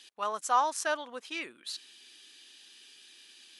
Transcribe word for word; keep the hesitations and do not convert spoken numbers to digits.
Well, it's all settled with Hughes.